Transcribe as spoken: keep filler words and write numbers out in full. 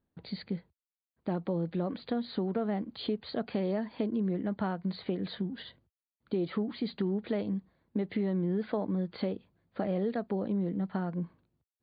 Der er både blomster, sodavand, chips og kager hen i Mjølnerparkens fælleshus. Det er et hus i stueplan med pyramideformet tag for alle, der bor i Mjølnerparken.